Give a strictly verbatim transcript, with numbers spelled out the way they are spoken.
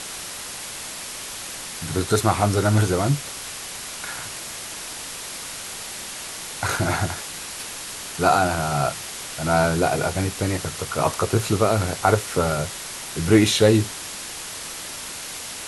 انت كنت بتسمع حمزة نمر زمان؟ لا انا انا لا الاغاني التانية كنت ك- كطفل بقى عارف، آه، ابريق الشاي.